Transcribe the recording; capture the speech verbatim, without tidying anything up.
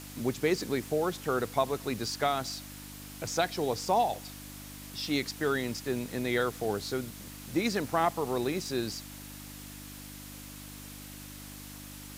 which basically forced her to publicly discuss a sexual assault she experienced in, in the Air Force. So these improper releases